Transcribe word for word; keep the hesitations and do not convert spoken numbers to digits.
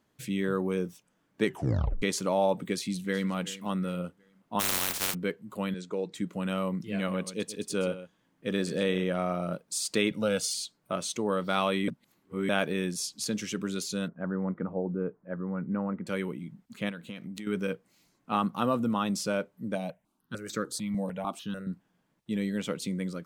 fear with Bitcoin case at all, because he's very much on the on Bitcoin is gold two point oh. Yeah, you know, no, it's, it's it's it's a it is a uh, stateless uh, store of value that is censorship resistant. Everyone can hold it. Everyone, no one can tell you what you can or can't do with it. Um, I'm of the mindset that as we start seeing more adoption, you know, you're going to start seeing things like